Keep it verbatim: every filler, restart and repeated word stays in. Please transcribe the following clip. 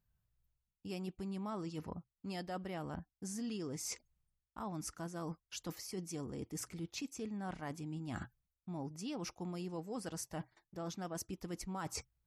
Я не понимала его, не одобряла, злилась. А он сказал, что все делает исключительно ради меня. Мол, девушку моего возраста должна воспитывать мать,